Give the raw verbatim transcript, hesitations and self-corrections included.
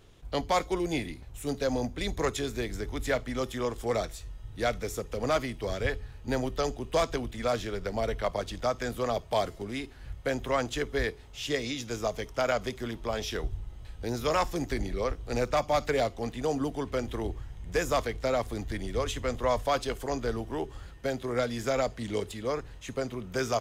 În Parcul Unirii suntem în plin proces de execuție a piloților furați, iar de săptămâna viitoare ne mutăm cu toate utilajele de mare capacitate în zona parcului pentru a începe și aici dezafectarea vechiului planșeu. În zona fântânilor, în etapa a treia, continuăm lucrul pentru dezafectarea fântânilor și pentru a face front de lucru pentru realizarea piloților și pentru dezafectarea